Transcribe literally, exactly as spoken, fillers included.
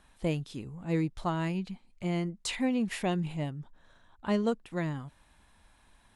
"Thank you," I replied, and turning from him, I looked round.